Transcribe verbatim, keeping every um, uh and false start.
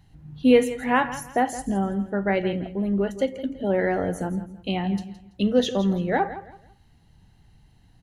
He is perhaps best known for writing "Linguistic Imperialism" and "English Only Europe?